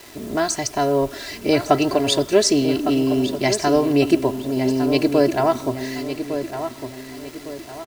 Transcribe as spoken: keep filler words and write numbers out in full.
Más ha estado eh, Joaquín con nosotros y, y, y ha estado mi equipo, mi, mi equipo de trabajo.